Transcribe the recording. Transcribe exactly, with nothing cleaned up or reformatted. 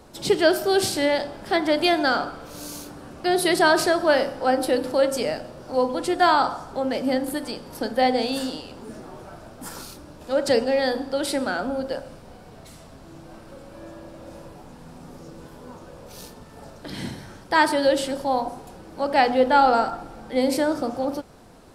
吃着素食，看着电脑，跟学校社会完全脱节。我不知道我每天自己存在的意义。我整个人都是麻木的。大学的时候，我感觉到了人生和工作